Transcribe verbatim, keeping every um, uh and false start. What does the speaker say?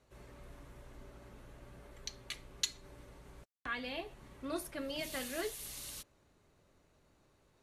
عليه نص كمية الرز